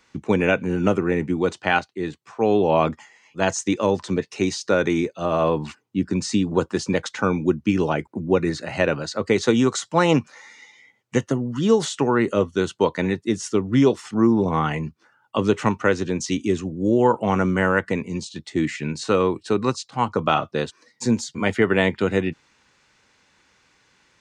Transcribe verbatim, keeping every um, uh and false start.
you pointed out in another interview, What's Past is prologue. That's the ultimate case study of, you can see what this next term would be like, what is ahead of us. Okay, so you explain that the real story of this book, and it, it's the real through line of the Trump presidency, is war on American institutions. So, so let's talk about this. Since my favorite anecdote had to